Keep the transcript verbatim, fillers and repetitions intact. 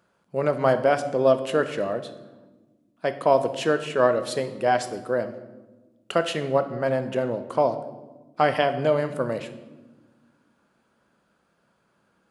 One of my best beloved churchyards, I call the churchyard of Saint Ghastly Grim. Touching what men in general call it, I have no information.